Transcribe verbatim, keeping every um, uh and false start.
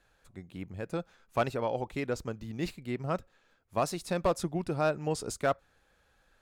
gegeben hätte. Fand ich aber auch okay, dass man die nicht gegeben hat. Was ich Tampa zugute halten muss, es gab